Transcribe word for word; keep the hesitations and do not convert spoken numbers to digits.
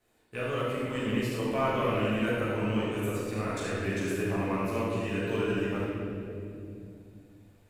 E allora fin qui il ministro Padoan in diretta con noi questa settimana c'è invece Stefano Manzocchi, direttore del Dipartimento.